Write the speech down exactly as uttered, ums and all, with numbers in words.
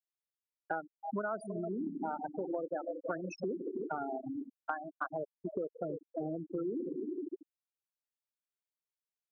Um, when I was young, uh, I thought a lot about friendship. Um, I, I had a particular friend, Andrew.